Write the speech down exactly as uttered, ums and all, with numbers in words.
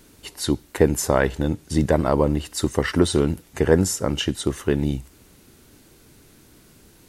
zu kennzeichnen, sie dann aber nicht zu verschlüsseln, grenzt an Schizophrenie.